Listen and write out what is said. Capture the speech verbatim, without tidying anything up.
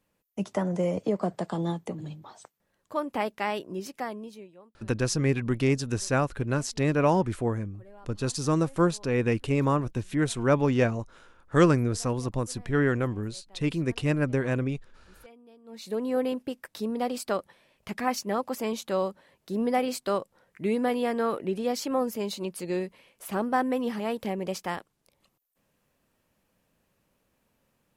できたので良かったかなって思います。今大会にじかんにじゅうよんぷん The decimated brigades of the South could not stand at all before him, but just as on the first day they came on with the fierce rebel yell, hurling themselves upon superior numbers, taking the cannon of their enemy. にせんねんのシドニーオリンピック金メダリスト高橋尚子選手と銀メダリストルーマニアのリディア・シモン選手に次ぐさんばんめに速いタイムでした。